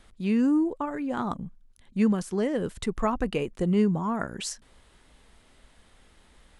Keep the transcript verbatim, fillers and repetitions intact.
You are young. You must live to propagate the new Mars.